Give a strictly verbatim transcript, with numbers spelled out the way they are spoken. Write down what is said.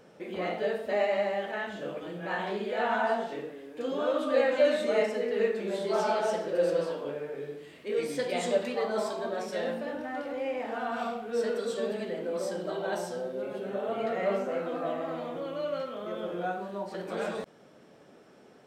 Viens de faire un joli mariage, tous mes désirs, c'est que tu sois heureux. Et oui, c'est aujourd'hui les noces de ma sœur. C'est aujourd'hui les noces de ma sœur. C'est aujourd'hui.